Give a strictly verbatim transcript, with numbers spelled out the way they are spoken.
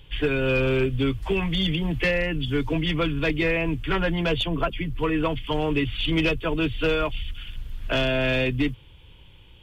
euh, de combis vintage, de combis Volkswagen, plein d'animations gratuites pour les enfants, des simulateurs de surf, euh, des